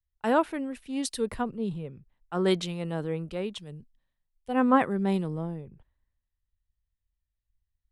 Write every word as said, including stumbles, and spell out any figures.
I often refused to accompany him, alleging another engagement, that I might remain alone.